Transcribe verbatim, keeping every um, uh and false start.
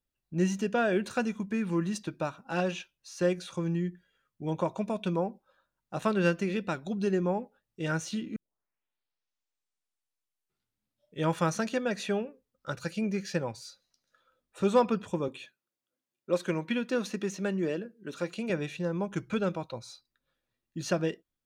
N'hésitez pas à ultra découper vos listes par âge, sexe, revenu ou encore comportement afin de les intégrer par groupe d'éléments et ainsi. Et enfin, cinquième action, un tracking d'excellence. Faisons un peu de provoque. Lorsque l'on pilotait au C P C manuel, le tracking avait finalement que peu d'importance. Il servait